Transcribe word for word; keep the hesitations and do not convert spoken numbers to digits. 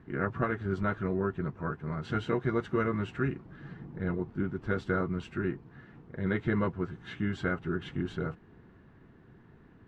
our product is not going to work in a parking lot. So I said, okay, let's go out on the street, and we'll do the test out in the street. And they came up with excuse after excuse after.